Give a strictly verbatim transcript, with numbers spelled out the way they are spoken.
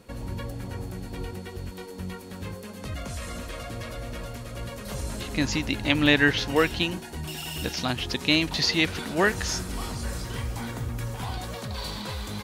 You can see the emulator's working. Let's launch the game to see if it works.